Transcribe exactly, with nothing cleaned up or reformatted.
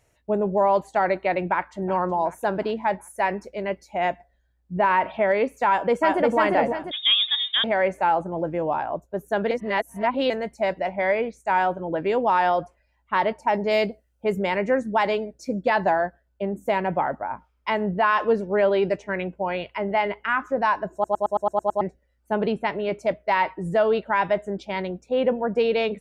when the world started getting back to normal, back to somebody back had sent in a tip that Harry Styles, they sent uh, it a blind item. Harry Styles and Olivia Wilde, but somebody sent in the tip that Harry Styles and Olivia Wilde had attended his manager's wedding together in Santa Barbara. And that was really the turning point. And then after that, the somebody sent me a tip that Zoe Kravitz and Channing Tatum were dating.